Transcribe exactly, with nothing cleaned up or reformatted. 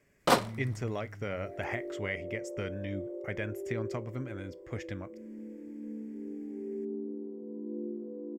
into like the the hex where he gets the new identity on top of him and then it's pushed him up.